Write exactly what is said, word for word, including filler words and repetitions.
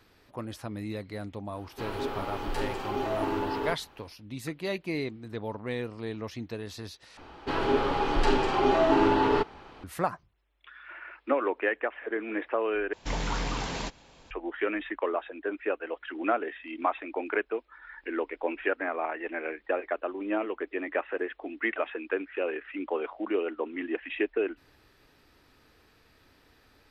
con esta medida que han tomado ustedes para eh, controlar los gastos? Dice que hay que devolverle los intereses el F L A. No, lo que hay que hacer en un Estado de Derecho, soluciones y con las sentencias de los tribunales, y más en concreto en lo que concierne a la Generalitat de Cataluña, lo que tiene que hacer es cumplir la sentencia de cinco de julio del dos mil diecisiete del